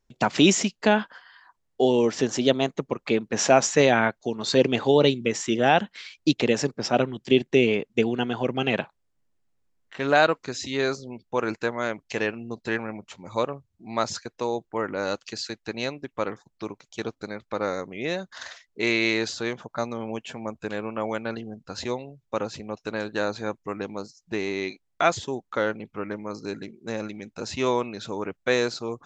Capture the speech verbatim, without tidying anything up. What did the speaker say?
metafísica o sencillamente porque empezaste a conocer mejor, a investigar y querés empezar a nutrirte de una mejor manera? Claro que sí, es por el tema de querer nutrirme mucho mejor, más que todo por la edad que estoy teniendo y para el futuro que quiero tener para mi vida. Eh, estoy enfocándome mucho en mantener una buena alimentación para así no tener ya sea problemas de azúcar, ni problemas de, ali- de alimentación, ni sobrepeso,